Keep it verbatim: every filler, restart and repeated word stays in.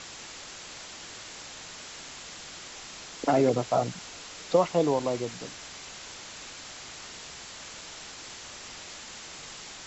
ايوه ده فعلا. بس هو حلو والله جدا.